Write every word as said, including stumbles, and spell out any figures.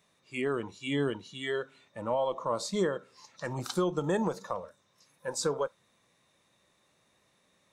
here and here and here and all across here, and we filled them in with color. And so what